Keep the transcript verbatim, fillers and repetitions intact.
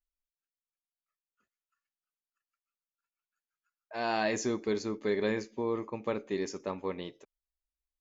Ay, súper, súper. Gracias por compartir eso tan bonito.